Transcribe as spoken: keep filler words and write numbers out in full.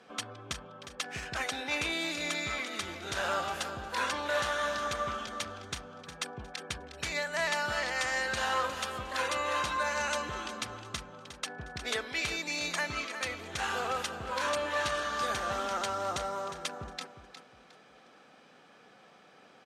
I need love.